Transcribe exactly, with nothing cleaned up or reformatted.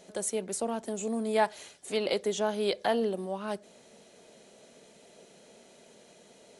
تسير بسرعة جنونية في الاتجاه المعاكس.